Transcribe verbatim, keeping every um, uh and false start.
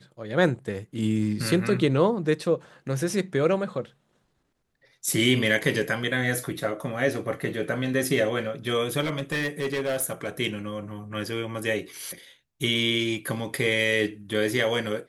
obviamente. Y siento Ujú. que no, de hecho, no sé si es peor o mejor. Sí, mira que yo también había escuchado como eso, porque yo también decía, bueno, yo solamente he llegado hasta platino, no, no, no he subido más de ahí. Y como que yo decía, bueno,